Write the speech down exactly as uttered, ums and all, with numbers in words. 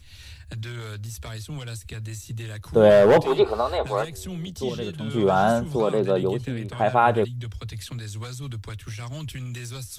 对，我估计可能那会儿做这个程序员，做这个游戏开发这。